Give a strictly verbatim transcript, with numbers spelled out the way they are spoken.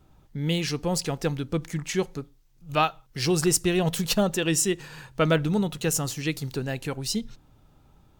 mais je pense qu'en termes de pop culture, peut, va, j'ose l'espérer en tout cas, intéresser pas mal de monde. En tout cas, c'est un sujet qui me tenait à cœur aussi.